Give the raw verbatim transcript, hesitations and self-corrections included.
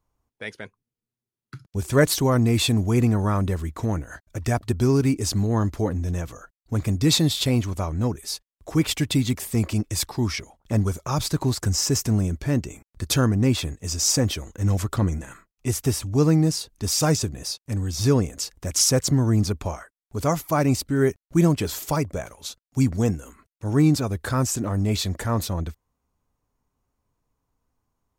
Thanks, man. With threats to our nation waiting around every corner, adaptability is more important than ever. When conditions change without notice, quick strategic thinking is crucial. And with obstacles consistently impending, determination is essential in overcoming them. It's this willingness, decisiveness, and resilience that sets Marines apart. With our fighting spirit, we don't just fight battles, we win them. Marines are the constant our nation counts on to